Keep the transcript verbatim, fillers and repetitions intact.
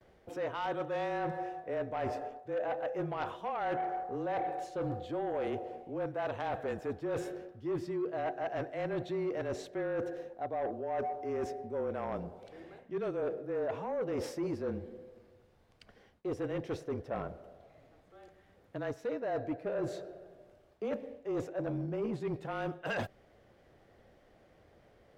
say hi to them, and by, in my heart leapt some joy when that happens. It just gives you a, a, an energy and a spirit about what is going on. You know, the, the holiday season is an interesting time. And I say that because it is an amazing time